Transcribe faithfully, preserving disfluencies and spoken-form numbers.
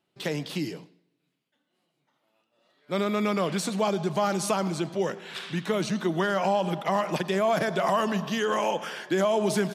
can't kill. No, no, no, no, no. This is why the divine assignment is important, because you could wear all the, like they all had the army gear on. They all was in